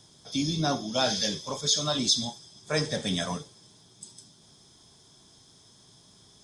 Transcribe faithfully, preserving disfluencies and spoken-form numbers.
Partido inaugural del profesionalismo frente a Peñarol.